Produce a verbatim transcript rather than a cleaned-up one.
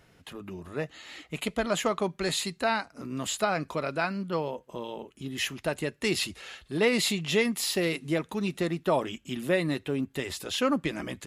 introdurre e che per la sua complessità non sta ancora dando oh, i risultati attesi. Le esigenze di alcuni territori, il Veneto in testa, sono pienamente